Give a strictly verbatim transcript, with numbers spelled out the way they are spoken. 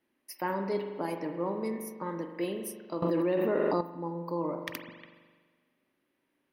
Founded by the Romans on the banks of the river of Mongora.